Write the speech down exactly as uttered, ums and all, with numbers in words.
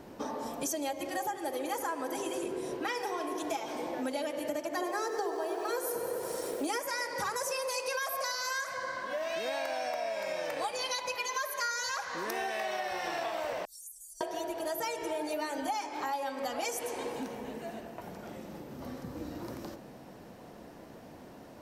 一緒にやってくださるので、皆さんもぜひぜひ前の方に来て盛り上がっていただけたらなと思います。皆さん楽しんでいきますか？イエーイ！盛り上がってくれますか？イエーイ！聴いてください。にじゅういちで I am the best。